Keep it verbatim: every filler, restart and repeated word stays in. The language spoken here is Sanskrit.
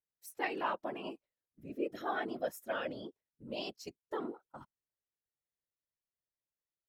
टैक्स्टैल् आपणे विविधानि वस्त्राणि मे चित्तम्